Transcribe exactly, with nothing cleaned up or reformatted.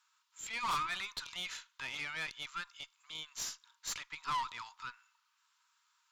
Few are willing to leave the area even it means sleeping out in the open.